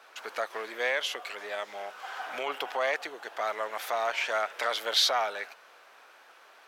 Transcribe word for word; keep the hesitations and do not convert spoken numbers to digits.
Spettacolo diverso, crediamo molto poetico, che parla a una fascia trasversale.